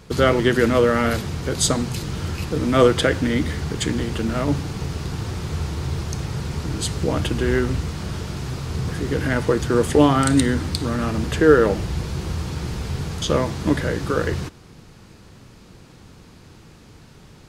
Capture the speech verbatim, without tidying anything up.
But that'll give you another eye at some another technique that you need to know. Is what to do if you get halfway through a fly and you run out of material. So, okay, great.